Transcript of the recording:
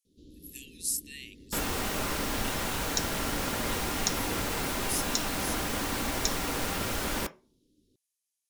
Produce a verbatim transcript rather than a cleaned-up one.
those things.